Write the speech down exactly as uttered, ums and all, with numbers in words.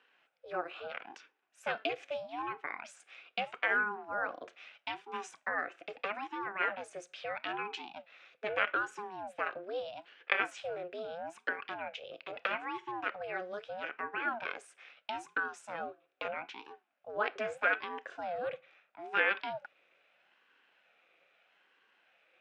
your hand. So if the universe, if our world, if this earth, if everything around us is pure energy, then that also means that we, as human beings, are energy. And everything that we are looking at around us is also energy. What does that include? That includes